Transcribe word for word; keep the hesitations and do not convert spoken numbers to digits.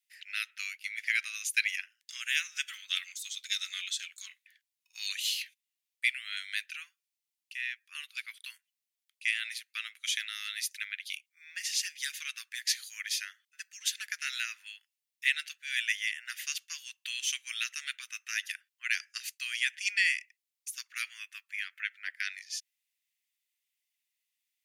Να το κοιμήθηκα κατά τα αστέρια. Ωραία, δεν προμοτάρουμε ωστόσο την κατανάλωση αλκοόλ. Όχι. Πίνουμε με μέτρο και πάνω το δεκαοκτώ. Και αν είσαι πάνω από είκοσι ένα, αν είσαι στην Αμερική. Μέσα σε διάφορα τα οποία ξεχώρισα, δεν μπορούσα να καταλάβω ένα το οποίο έλεγε να φας παγωτό σοκολάτα με πατατάκια. Ωραία, αυτό γιατί είναι στα πράγματα τα οποία πρέπει να κάνεις.